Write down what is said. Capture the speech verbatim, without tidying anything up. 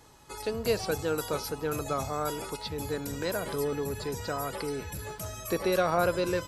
चंगे सज्जण तो सज्जण दा हाल पुछेंदे, मेरा ढोल उचे चा के ते तेरा हर वेले